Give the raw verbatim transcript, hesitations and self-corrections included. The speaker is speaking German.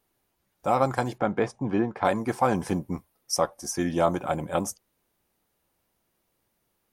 Daran kann ich beim besten Willen keinen Gefallen finden, sagte Silja mit einem ernsten